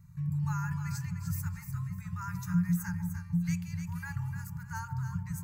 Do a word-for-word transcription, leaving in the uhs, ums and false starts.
ਕੁਮਾਰ ਪਿਛਲੇ ਕੁਝ ਸਮੇਂ ਤੋਂ ਬਿਮਾਰ ਚੱਲ ਰਹੇ ਸਨ, ਲੇਕਿਨ ਉਹਨਾਂ ਨੂੰ ਹਸਪਤਾਲ ਤੋਂ